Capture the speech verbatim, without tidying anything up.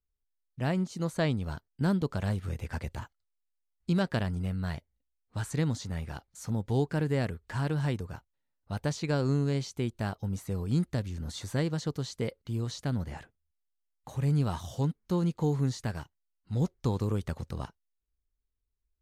来日の際には何度かライブへ出かけた。今からにねんまえ、忘れもしないが、そのボーカルであるカール・ハイドが、私が運営していたお店をインタビューの取材場所として利用したのである。これには本当に興奮したが、もっと驚いたことは、